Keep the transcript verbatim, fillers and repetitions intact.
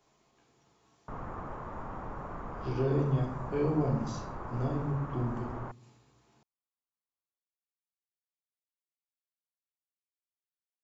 женя эванс на ютубе.